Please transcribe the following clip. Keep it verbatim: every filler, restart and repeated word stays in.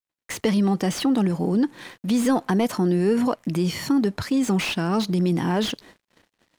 Expérimentation dans le Rhône, visant à mettre en œuvre des fins de prise en charge des ménages